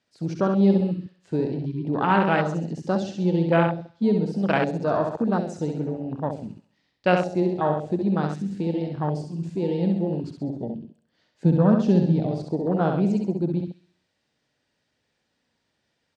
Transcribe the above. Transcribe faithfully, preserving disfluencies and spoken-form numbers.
Zu stornieren. Für Individualreisen ist das schwieriger. Hier müssen Reisende auf Kulanzregelungen hoffen. Das gilt auch für die meisten Ferienhaus- und Ferienwohnungsbuchungen. Für Deutsche, die aus Corona-Risikogebieten